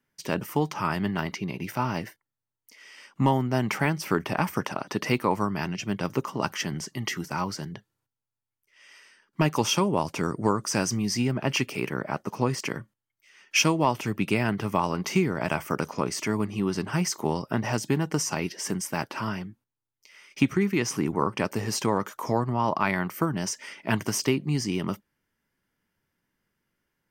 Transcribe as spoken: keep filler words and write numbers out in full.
instead full-time in nineteen eighty-five. Mohn then transferred to Ephrata to take over management of the collections in two thousand. Michael Showalter works as museum educator at the cloister. Showalter began to volunteer at Ephrata Cloister when he was in high school and has been at the site since that time. He previously worked at the historic Cornwall Iron Furnace and the State Museum of